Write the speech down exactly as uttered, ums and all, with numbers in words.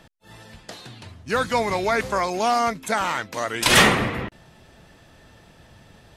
You're going away for a long time, buddy.